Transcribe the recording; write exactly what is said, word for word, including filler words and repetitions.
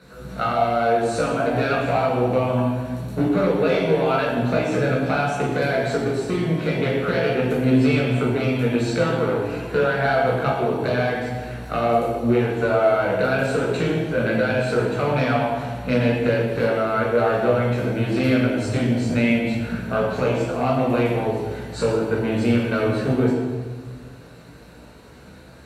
uh, some identifiable bone. We put a label on it and place it in a plastic bag so the student can get credit at the museum for being the discoverer. Here I have a couple of bags uh, with uh, a dinosaur tooth and a dinosaur toenail in it that uh, are going to the museum, and the students' names are placed on the labels so that the museum knows who was